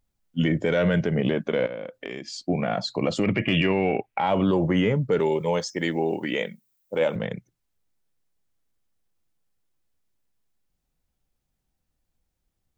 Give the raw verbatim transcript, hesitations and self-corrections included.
Literalmente mi letra es un asco. La suerte que yo hablo bien, pero no escribo bien, realmente.